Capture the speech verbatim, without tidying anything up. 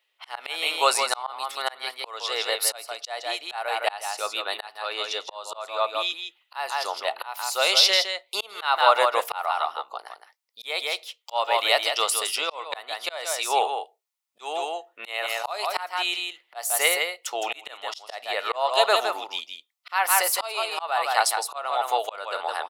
همه این گزینه‌ها میتونن یک پروژه وبسایت جدید برای دستیابی به نتایج بازاریابی از جمله افزایش این موارد رو فراهم کنند. یک، قابلیت جستجوی ارگانیک یا اس ای او. دو، نرخ‌های تبدیل. و سه، تولید مشتری راغب ورودی. هر سه تای اینها برای کسب و کار ما فوق‌العاده مهمه.